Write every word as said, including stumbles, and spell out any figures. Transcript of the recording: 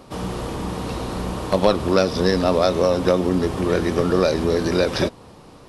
अपर खुला चाहिँ नभएको जगबुन्दी खुलाली कन्ट्रोलाइज भइदिएको